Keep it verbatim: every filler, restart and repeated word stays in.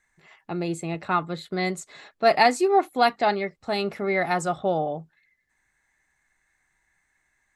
Amazing accomplishments. But as you reflect on your playing career as a whole,